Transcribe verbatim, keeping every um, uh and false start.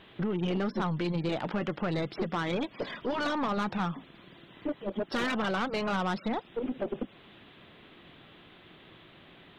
တို့ရေလုံးဆောင်ပေးနေတဲ့အဖွဲတစ်ဖွဲလည်းဖြစ်ပါတယ်ဦးလားမောင်လားထောင်ကြားရပါလားမင်္ဂလာပါရှင်